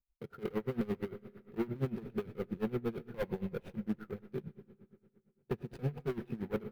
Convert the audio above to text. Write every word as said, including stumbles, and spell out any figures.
occur over and over, or even indicative of the intermittent problem that should be corrected. If it's unclear to you whether